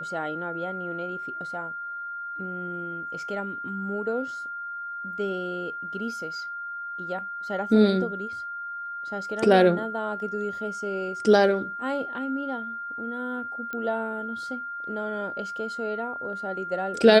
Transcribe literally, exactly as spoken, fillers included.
O sea, ahí no había ni un edificio, o sea, mmm, es que eran muros de grises y ya, o sea, era cemento mm. gris. O sea, es que no había claro. nada que tú dijeses, claro. ay, ay, mira, una cúpula, no sé. No, no, es que eso era, o sea, literal. Claro.